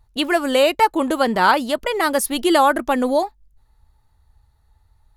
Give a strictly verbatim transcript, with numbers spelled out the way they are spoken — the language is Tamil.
இவ்வளவு லேட்டா கொண்டு வந்தா எப்படி நாங்க ஸ்விக்கில ஆர்டர் பண்ணுவோம்?